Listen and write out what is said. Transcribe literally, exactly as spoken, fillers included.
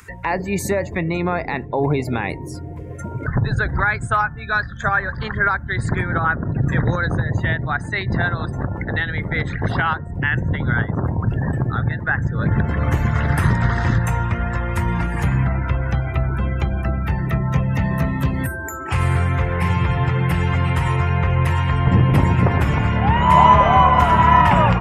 as you search for Nemo and all his mates. This is a great site for you guys to try your introductory scuba dive in waters that are shared by sea turtles, anemone fish, sharks and stingrays. I'm getting back to it.